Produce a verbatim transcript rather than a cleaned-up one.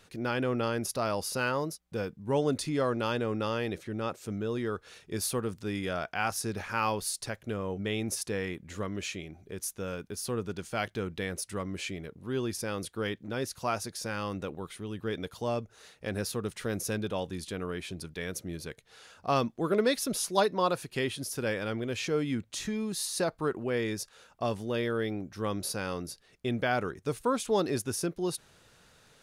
nine oh nine style sounds. The Roland T R nine oh nine, if you're not familiar, is sort of the uh, acid house techno mainstay drum machine. It's the it's sort of the de facto dance drum machine. It really sounds great. Nice classic sound that works really great in the club and has sort of transcended all these generations of dance music. Um, we're going to make some slight modifications today, and I'm going to show you two separate ways of layering drum sounds in battery. The first one is the simplest.